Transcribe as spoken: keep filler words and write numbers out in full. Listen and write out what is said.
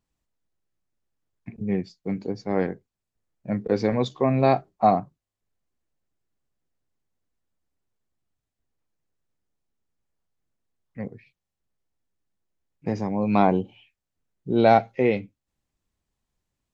Listo, entonces a ver, empecemos con la A. Uy, empezamos mal. La E.